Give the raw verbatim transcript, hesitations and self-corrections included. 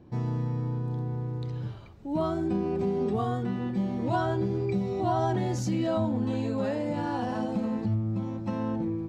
One, one, one, one is the only way out.